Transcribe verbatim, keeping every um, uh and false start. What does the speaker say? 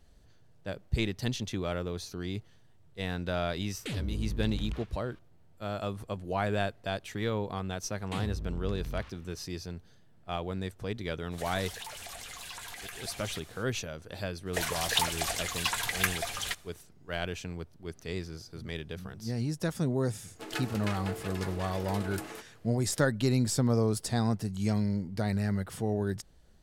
that paid attention to out of those three. And uh, he's, I mean, he's been an equal part uh, of, of why that, that trio on that second line has been really effective this season uh, when they've played together, and why especially Kurashev has really blossomed. Is, I think playing with, with Radish and with, with Tays has, has made a difference. Yeah, he's definitely worth keeping around for a little while longer when we start getting some of those talented young dynamic forwards.